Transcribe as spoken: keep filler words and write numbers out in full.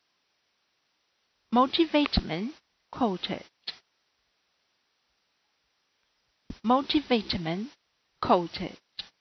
Multivitamin coated. Multivitamin coated.